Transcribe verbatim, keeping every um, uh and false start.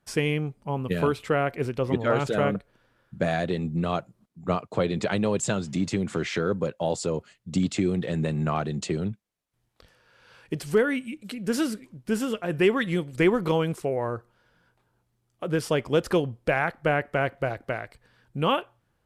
same on the yeah. first track as it does on Guitar the last track. Bad and not not quite into. I know it sounds detuned for sure, but also detuned and then not in tune. It's very. This is this is they were you they were going for this like let's go back back back back back. Not